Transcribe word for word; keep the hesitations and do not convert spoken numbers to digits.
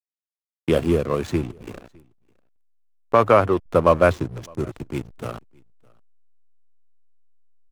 ja hieroi silmiä. Pakahduttava väsymys pyrki pintaan.